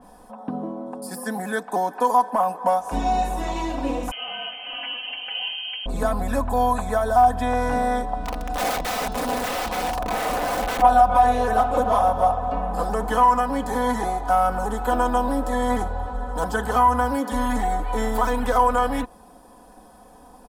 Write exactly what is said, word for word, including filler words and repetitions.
Sisi mi leko to rock pampa. Iya mi leko iya laje. Alabaye la pe baba. Kanda ke ona mi de, Americana na mi de. Nanja ke ona mi de, fine ke ona mi.